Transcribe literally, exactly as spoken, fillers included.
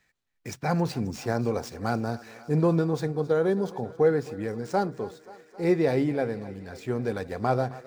Estamos iniciando la semana en donde nos encontraremos con Jueves y Viernes Santos. He de ahí la denominación de la llamada